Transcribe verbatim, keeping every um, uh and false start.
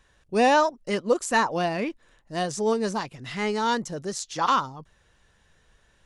Well, it looks that way, as long as I can hang on to this job.